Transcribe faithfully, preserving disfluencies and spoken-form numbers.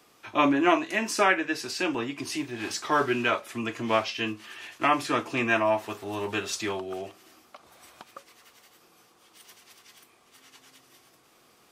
Um, and on the inside of this assembly, you can see that it's carboned up from the combustion. And I'm just going to clean that off with a little bit of steel wool.